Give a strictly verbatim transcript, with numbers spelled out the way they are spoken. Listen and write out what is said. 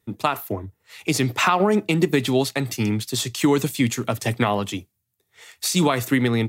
and platform is empowering individuals and teams to secure the future of technology. C Y three million